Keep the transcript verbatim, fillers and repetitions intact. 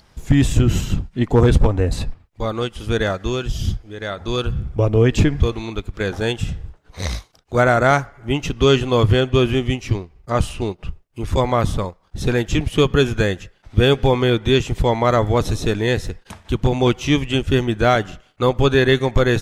Ofícios e correspondência. Boa noite, os vereadores, vereadora. Boa noite. Todo mundo aqui presente. Guarará, vinte e dois de novembro de dois mil e vinte e um. Assunto: informação. Excelentíssimo senhor presidente, venho por meio deste informar a vossa excelência que por motivo de enfermidade não poderei comparecer